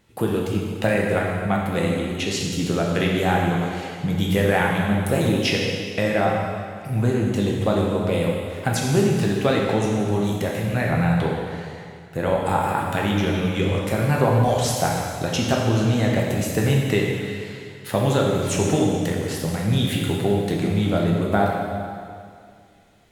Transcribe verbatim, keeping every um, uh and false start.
quello di Predrag Matvejevic, si intitola Breviario mediterraneo. Matvejevic era un vero intellettuale europeo, anzi un vero intellettuale cosmopolita, che non era nato però a Parigi o a New York, era nato a Mostar, la città bosniaca tristemente famosa per il suo ponte, questo magnifico ponte che univa le due parti